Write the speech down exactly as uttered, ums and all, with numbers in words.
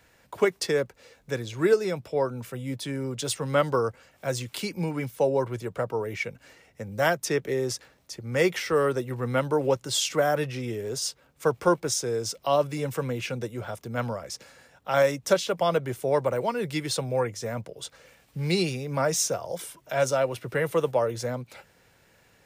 quick tip that is really important for you to just remember as you keep moving forward with your preparation. And that tip is to make sure that you remember what the strategy is for purposes of the information that you have to memorize. I touched upon it before, but I wanted to give you some more examples. Me, myself, as I was preparing for the bar exam,